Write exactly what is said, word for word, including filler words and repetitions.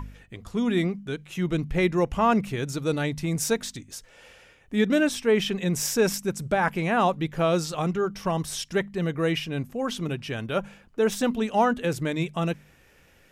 including the Cuban Pedro Pan kids of the nineteen sixties. The administration insists it's backing out because under Trump's strict immigration enforcement agenda, there simply aren't as many unaccompanied